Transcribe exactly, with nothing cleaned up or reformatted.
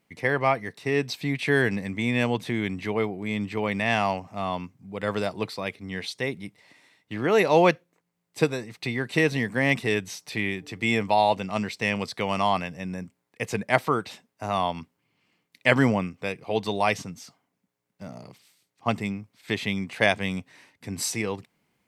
you care about your kids' future and, and being able to enjoy what we enjoy now, um, whatever that looks like in your state, you, you really owe it to the to your kids and your grandkids to to be involved and understand what's going on. And and then it's an effort. Um, everyone that holds a license, uh, hunting, fishing, trapping, concealed